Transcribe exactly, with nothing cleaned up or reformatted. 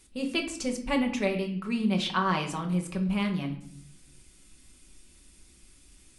He fixed his penetrating greenish eyes on his companion.